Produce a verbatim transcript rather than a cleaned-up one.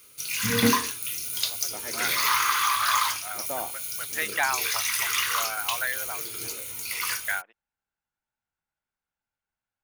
แล้วก็เหมือนใช้กาวของตัวเอาไรเออร์เรากาว